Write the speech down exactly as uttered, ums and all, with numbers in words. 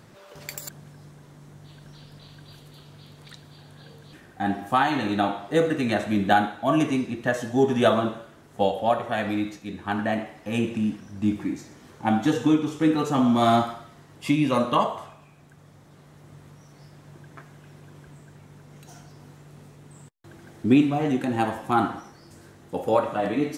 And finally, now everything has been done. Only thing, it has to go to the oven for forty-five minutes in one hundred eighty degrees. I'm just going to sprinkle some uh, cheese on top. Meanwhile, you can have fun for forty-five minutes.